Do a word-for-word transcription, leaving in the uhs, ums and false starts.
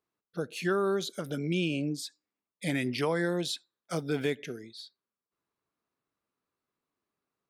procurers of the means and enjoyers of the victories.